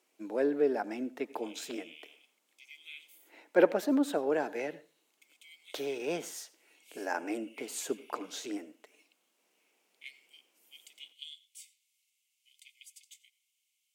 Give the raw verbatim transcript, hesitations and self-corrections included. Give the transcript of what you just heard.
Vuelve la mente consciente. Pero pasemos ahora a ver qué es la mente subconsciente.